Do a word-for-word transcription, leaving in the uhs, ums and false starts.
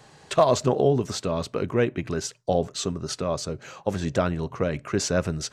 stars, not all of the stars, but a great big list of some of the stars. So obviously Daniel Craig, Chris Evans,